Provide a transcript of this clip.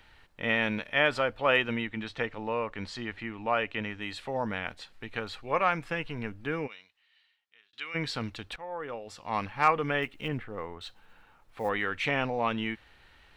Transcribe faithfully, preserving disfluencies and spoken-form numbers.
And as I play them, you can just take a look and see if you like any of these formats, because what I'm thinking of doing is doing some tutorials on how to make intros for your channel on YouTube.